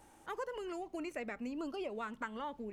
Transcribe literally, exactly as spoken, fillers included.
เอาก็ถ้ามึงรู้ว่ากูนิสัยแบบนี้มึงก็อย่าวางตังค์ล่อกู